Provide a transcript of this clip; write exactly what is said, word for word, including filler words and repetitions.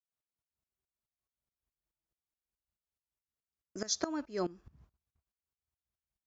за что мы пьем